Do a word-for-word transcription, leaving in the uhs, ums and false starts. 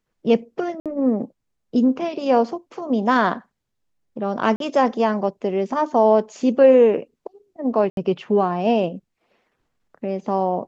예쁜 인테리어 소품이나 이런 아기자기한 것들을 사서 집을 꾸미는 걸 되게 좋아해. 그래서